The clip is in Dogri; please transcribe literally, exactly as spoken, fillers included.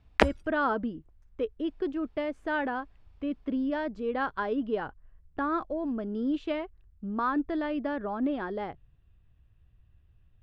ते भ्राऽ बी ते इकजुट्ट ऐ साढ़ा ते त्रीया जेह्ड़ा आई गेआ तां ओह् मनीश ऐ मानतलाई दा रौह्‌ने आह्‌ला ऐ।